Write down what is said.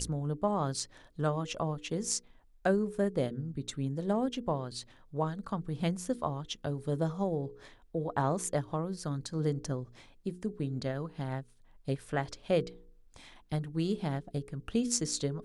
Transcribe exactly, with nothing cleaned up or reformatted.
smaller bars, large arches over them between the larger bars, one comprehensive arch over the whole, or else a horizontal lintel if the window have a flat head. And we have a complete system